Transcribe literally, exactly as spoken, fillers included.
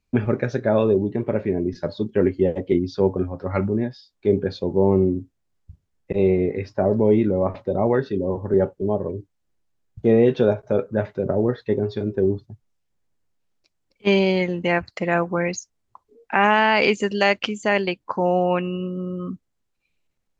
mejor que ha sacado The Weeknd para finalizar su trilogía que hizo con los otros álbumes, que empezó con eh, Starboy, luego After Hours y luego Hurry Up Tomorrow. Que de hecho, de After, de After Hours, ¿qué canción te gusta? El de After Hours. Ah, esa es la que sale con